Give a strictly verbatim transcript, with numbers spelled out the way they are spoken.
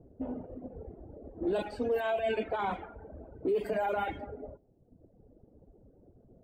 लक्ष्मी नारायण का एक हजार आठ